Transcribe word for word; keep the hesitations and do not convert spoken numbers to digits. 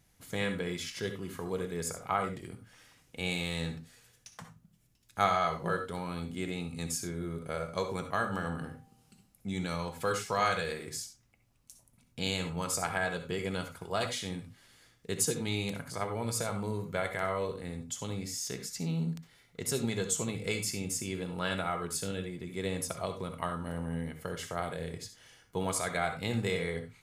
fan base strictly for what it is that I do. And I worked on getting into uh, Oakland Art Murmur, you know, First Fridays. And once I had a big enough collection, it took me, because I want to say I moved back out in twenty sixteen. It took me to twenty eighteen to even land the opportunity to get into Oakland Art Murmur and First Fridays. But once I got in there,